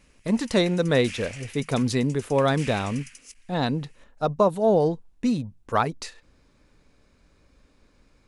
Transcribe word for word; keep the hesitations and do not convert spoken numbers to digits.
Entertain the Major if he comes in before I'm down, and, above all, be bright.